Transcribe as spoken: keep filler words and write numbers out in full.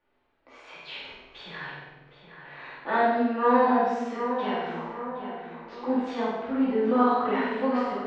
C'est une pyramide un immense caveau qui contient plus de morts que la fosse